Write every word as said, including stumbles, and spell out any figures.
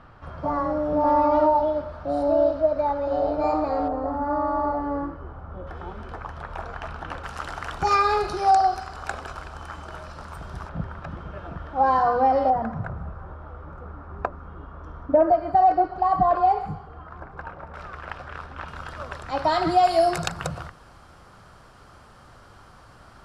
Thank you. Wow, well done. Don't they deserve a good clap, audience? I can't hear you.